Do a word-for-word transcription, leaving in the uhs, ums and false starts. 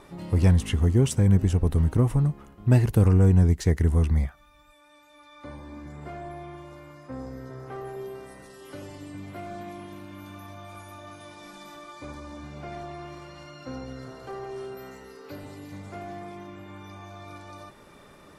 Ο Γιάννης Ψυχογιός θα είναι πίσω από το μικρόφωνο μέχρι το ρολόι να δείξει ακριβώς μία.